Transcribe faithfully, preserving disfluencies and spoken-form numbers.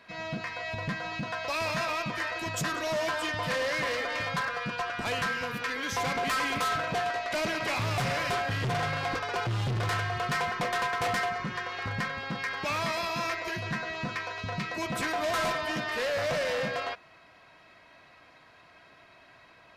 बात कुछ रोज के भाई मुश्किल सभी कर जाएगी, बात कुछ रोज के